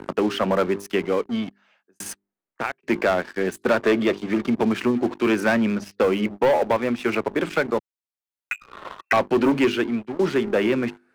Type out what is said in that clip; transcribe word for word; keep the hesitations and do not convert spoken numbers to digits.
Mateusza Morawieckiego i z taktykach, strategiach i wielkim pomyślunku, który za nim stoi, bo obawiam się, że po pierwsze go, a po drugie, że im dłużej dajemy